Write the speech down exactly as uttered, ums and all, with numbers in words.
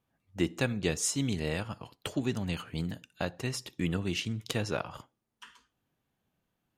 Des tamgas similaires trouvés dans les ruines attestent une origine khazare.